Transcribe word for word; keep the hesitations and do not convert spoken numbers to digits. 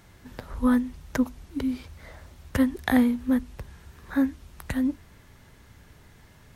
Huan tuk i kan ei mat hmanh kan.